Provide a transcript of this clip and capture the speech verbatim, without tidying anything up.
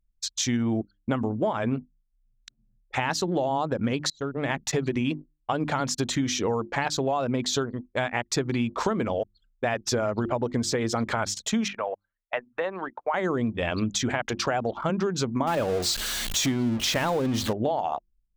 to, number one, pass a law that makes certain activity unconstitutional, or pass a law that makes certain uh, activity criminal that uh, Republicans say is unconstitutional, and then requiring them to have to travel hundreds of miles to challenge the law.